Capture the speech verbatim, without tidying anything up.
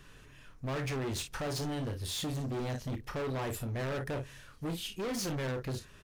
Marjorie is president of the Susan B. Anthony Pro-Life America, which is America's